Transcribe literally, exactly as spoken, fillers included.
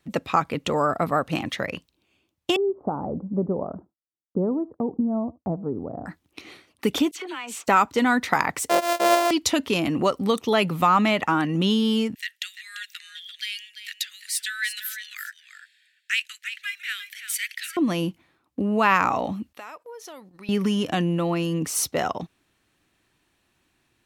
the pocket door of our pantry. Inside the door, there was oatmeal everywhere. The kids and I stopped in our tracks and took in what looked like vomit on me, the door, the molding, the toaster, and the floor. I opened my mouth and said calmly, "Wow, that was a really annoying spill."